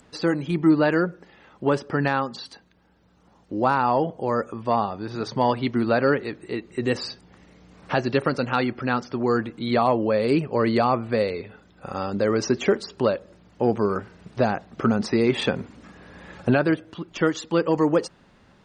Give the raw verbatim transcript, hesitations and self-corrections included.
certain Hebrew letter was pronounced wow or vav. This is a small Hebrew letter. It, it, it this has a difference on how you pronounce the word Yahweh or Yahweh. Uh, there was a church split over that pronunciation. Another pl- church split over which